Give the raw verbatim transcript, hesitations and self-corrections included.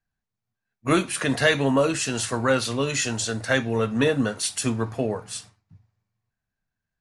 Groups can table motions for resolutions and table amendments to reports.